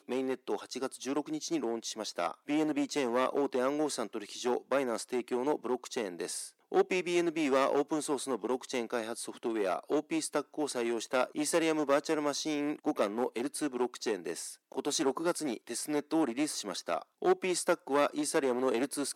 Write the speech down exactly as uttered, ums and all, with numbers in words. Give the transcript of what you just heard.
メインネットをはちがつじゅうろくにちにローンチしました。ビーエヌビー チェーンは大手暗号資産取引所バイナンス提供のブロックチェーンです。オーピービーエヌビー はオープンソースのブロックチェーン開発ソフトウェア オーピー スタックを採用したイーサリアムバーチャルマシーン互換の エルツー ブロックチェーンです。今年ろくがつにテストネットをリリースしました。オーピー スタックはイーサリアムの エルツー